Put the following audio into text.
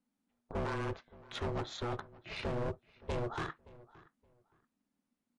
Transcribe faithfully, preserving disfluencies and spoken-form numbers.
Gwlad tywysog lliw uwch.